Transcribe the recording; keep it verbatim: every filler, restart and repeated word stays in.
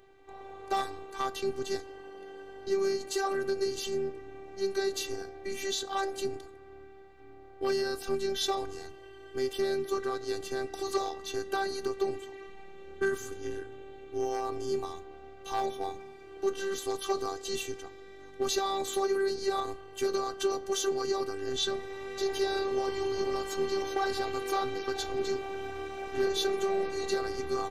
但他听不见，因为匠人的内心应该且必须是安静的。我也曾经少年，每天做着眼前枯燥且单一的动作，日复一日，我迷茫、彷徨、不知所措地继续着。我像所有人一样，觉得这不是我要的人生。今天我拥有了曾经幻想的赞美和成就，人生中遇见了一个